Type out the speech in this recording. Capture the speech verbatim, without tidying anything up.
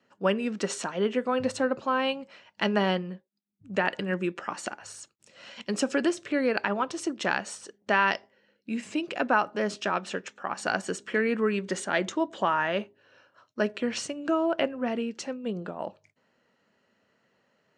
when you've decided you're going to start applying, and then that interview process. And so for this period, I want to suggest that you think about this job search process, this period where you've decided to apply, like you're single and ready to mingle.